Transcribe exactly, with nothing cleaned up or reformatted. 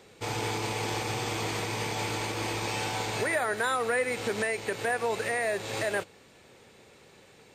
We are now ready to make the beveled edge and a